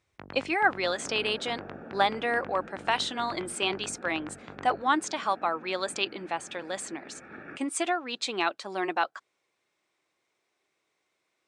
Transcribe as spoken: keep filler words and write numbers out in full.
If you're a real estate agent, lender, or professional in Sandy Springs that wants to help our real estate investor listeners, consider reaching out to learn about